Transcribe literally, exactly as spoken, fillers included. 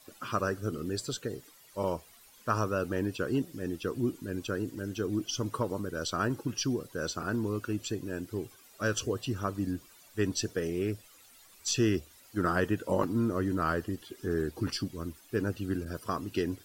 har der ikke været noget mesterskab, og der har været manager ind, manager ud, manager ind, manager ud, som kommer med deres egen kultur, deres egen måde at gribe tingene an på, og jeg tror, de har ville vende tilbage til United-ånden og United-kulturen. Den har de ville have frem igen,